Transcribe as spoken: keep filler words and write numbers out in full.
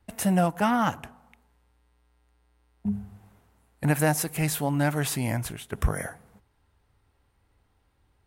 Get to know God. And if that's the case, we'll never see answers to prayer.